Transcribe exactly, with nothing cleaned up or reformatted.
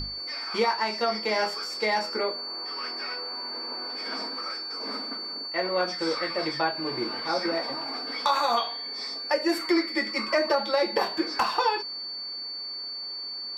Here I come, Chaos Scarecrow. L one to enter the Batmobile. How do I? Ah! I just clicked it. It entered like that. Ah!